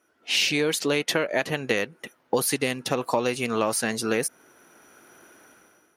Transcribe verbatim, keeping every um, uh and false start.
Shears later attended Occidental College in Los Angeles.